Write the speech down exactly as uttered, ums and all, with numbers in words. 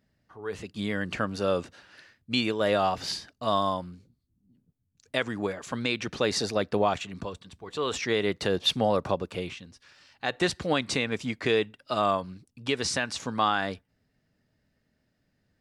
horrific year in terms of media layoffs um, everywhere, from major places like the Washington Post and Sports Illustrated to smaller publications. At this point, Tim, if you could um, give a sense for my